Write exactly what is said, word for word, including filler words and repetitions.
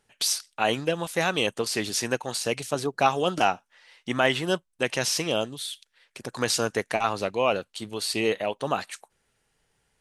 ainda é uma ferramenta, ou seja, você ainda consegue fazer o carro andar. Imagina daqui a cem anos, que está começando a ter carros agora, que você é automático.